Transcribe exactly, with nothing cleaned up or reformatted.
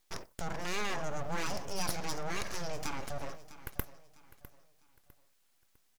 tornar a l'Uruguai i es graduà en literatura.